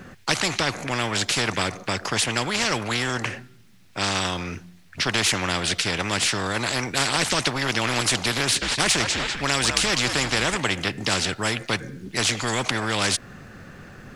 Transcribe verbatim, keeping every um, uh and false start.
I think back when I was a kid about, about Christmas. Now, we had a weird um, tradition when I was a kid. I'm not sure. And, and I thought that we were the only ones who did this. Actually, when I was a kid, you think that everybody did, does it, right? But as you grow up, you realize